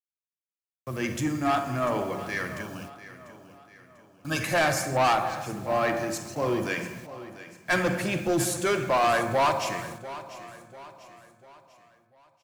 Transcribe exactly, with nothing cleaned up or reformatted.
for they do not know what they are doing. And they cast lots to divide his clothing, and the people stood by watching.